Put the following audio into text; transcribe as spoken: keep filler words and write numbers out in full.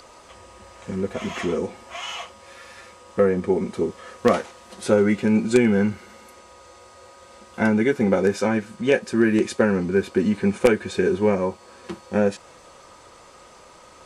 Okay, look at the drill. Very important tool. Right, so we can zoom in. And the good thing about this, I've yet to really experiment with this, but you can focus it as well. Uh,